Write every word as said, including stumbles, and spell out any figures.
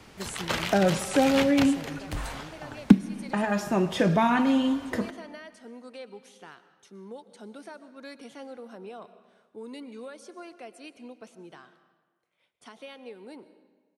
of celery. I have some chobani. 하나 전국의 목사, 준목, 전도사 부부를 대상으로 하며 오는 유월 십오일까지 등록받습니다. 자세한 내용은